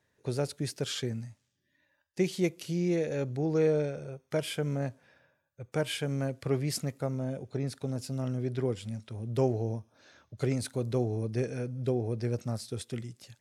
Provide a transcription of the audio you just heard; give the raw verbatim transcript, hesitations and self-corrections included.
козацької старшини. Тих, які були першими, першими провісниками українського національного відродження, того довгого, українського довгого, довгого дев'ятнадцятого століття.